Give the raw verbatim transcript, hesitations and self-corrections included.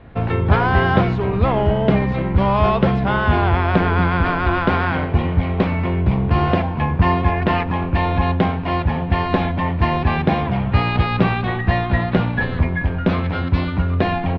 I'm so lonesome all the time.